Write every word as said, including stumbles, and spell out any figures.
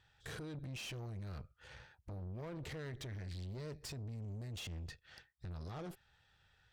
could be showing up, but one character has yet to be mentioned, and a lot of